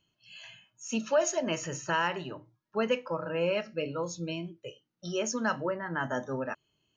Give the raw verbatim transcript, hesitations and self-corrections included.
Si fuese necesario, puede correr velozmente y es una buena nadadora.